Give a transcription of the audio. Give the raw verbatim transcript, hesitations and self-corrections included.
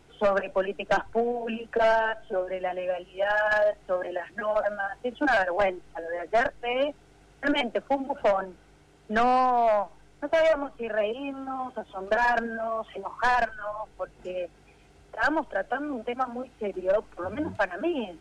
sobre políticas públicas, sobre la legalidad, sobre las normas. Es una vergüenza. Lo de ayer fue, realmente fue un bufón. No, no sabíamos si reírnos, asombrarnos, enojarnos, porque estábamos tratando un tema muy serio, por lo menos para mí.